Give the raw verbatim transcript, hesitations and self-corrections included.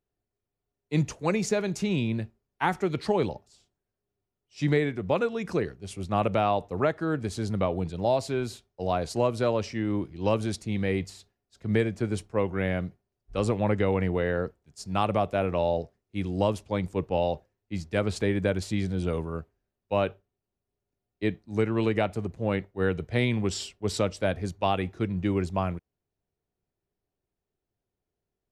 in twenty seventeen after the Troy loss. She made it abundantly clear. This was not about the record. This isn't about wins and losses. Elias loves L S U. He loves his teammates. He's committed to this program. Doesn't want to go anywhere. It's not about that at all. He loves playing football. He's devastated that his season is over. But it literally got to the point where the pain was was such that his body couldn't do what his mind was.